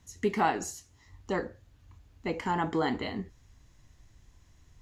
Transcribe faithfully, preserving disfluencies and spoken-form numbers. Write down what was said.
because they're they kind of blend in.